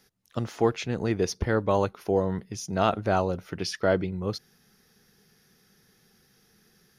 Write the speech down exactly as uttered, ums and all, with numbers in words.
Unfortunately, this parabolic form is not valid for describing most